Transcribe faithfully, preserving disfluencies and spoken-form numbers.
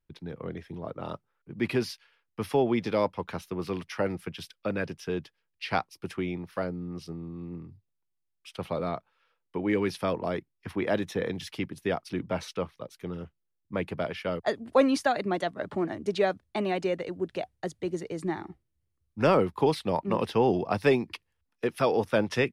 in it or anything like that. Because before we did our podcast, there was a trend for just unedited chats between friends and stuff like that. But we always felt like if we edit it and just keep it to the absolute best stuff, that's going to make a better show. Uh, when you started My Dad Wrote a Porno, did you have any idea that it would get as big as it is now? No, of course not. Mm. Not at all. I think it felt authentic.